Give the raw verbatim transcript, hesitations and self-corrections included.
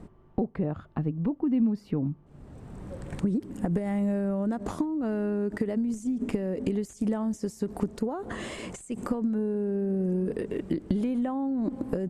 au cœur avec beaucoup d'émotion. Oui, eh ben, euh, on apprend euh, que la musique et le silence se côtoient. C'est comme euh, l'élan euh,